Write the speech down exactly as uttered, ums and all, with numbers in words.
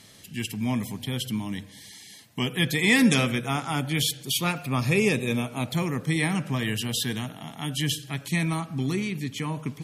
just a wonderful testimony. But at the end of it, I, I just slapped my head, and I, I told our piano players, I said, I, I just, I cannot believe that y'all could play